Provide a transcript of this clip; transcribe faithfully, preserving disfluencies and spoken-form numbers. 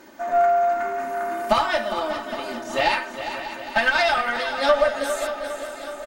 Five of them to be exact. And I already know what the